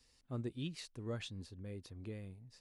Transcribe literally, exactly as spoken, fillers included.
On the east, the Russians had made some gains.